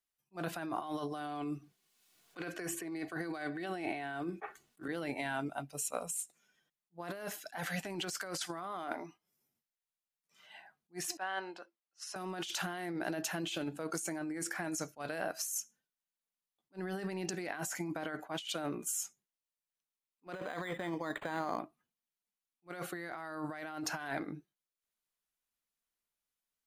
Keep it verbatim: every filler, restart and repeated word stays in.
What if I'm all alone? What if they see me for who I really am? Really am, emphasis. What if everything just goes wrong? We spend so much time and attention focusing on these kinds of what ifs, when really we need to be asking better questions. What if everything worked out? What if we are right on time?